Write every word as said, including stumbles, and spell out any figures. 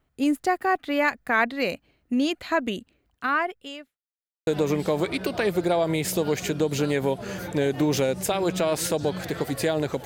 Instacart ᱨᱮᱭᱟᱜ ᱠᱟᱨᱰ ᱨᱮ ᱱᱤᱛ ᱦᱟᱹᱵᱤᱡ R F dożynkowy i tutaj wygrała miejscowość Dobrzyniewo Duże. Cały czas obok tych oficjalnych